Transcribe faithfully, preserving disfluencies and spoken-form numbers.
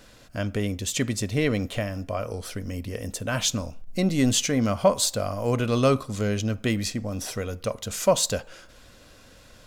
and being distributed here in Cannes by All three Media International. Indian streamer Hotstar ordered a local version of B B C One thriller Doctor Foster.